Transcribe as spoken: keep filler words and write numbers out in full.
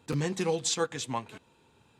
Demented old circus monkey.